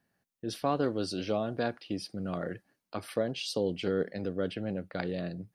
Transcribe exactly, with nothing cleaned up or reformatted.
His father was Jean-Baptiste Menard, a French soldier in the regiment of Guyenne.